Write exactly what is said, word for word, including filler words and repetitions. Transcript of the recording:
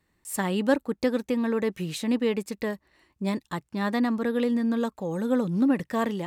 Cyber കുറ്റകൃത്യങ്ങളുടെ ഭീഷണി പേടിച്ചിട്ട് ഞാൻ അജ്ഞാത നമ്പറുകളിൽ നിന്നുള്ള കോളുകളൊന്നും എടുക്കാറില്ല.